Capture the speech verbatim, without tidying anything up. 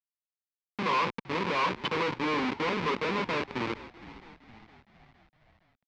Nossa, legal. Então, vou até anotar aqui.